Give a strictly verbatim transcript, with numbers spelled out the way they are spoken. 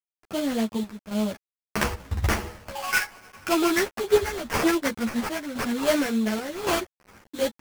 con la computadora. Como no siguió la lección que el profesor nos había mandado a leer,